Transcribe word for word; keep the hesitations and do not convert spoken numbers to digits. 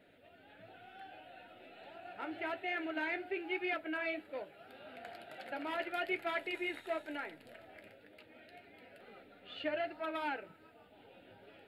हम चाहते हैं मुलायम सिंह जी भी अपनाएं इसको, समाजवादी पार्टी भी इसको अपनाएं। शरद पवार